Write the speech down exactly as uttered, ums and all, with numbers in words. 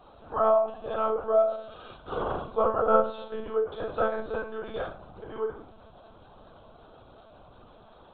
round and out rush. So rush, we do it ten times and do it again. We do it.